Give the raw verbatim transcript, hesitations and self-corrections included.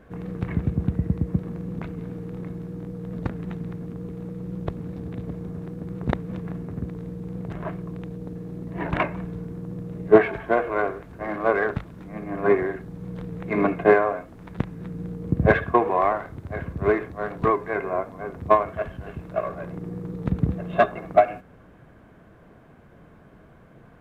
Your successor has obtained a letter from Union leaders Pimentel and Escobar as release from broke deadlock with the following. That's this already. That's something funny.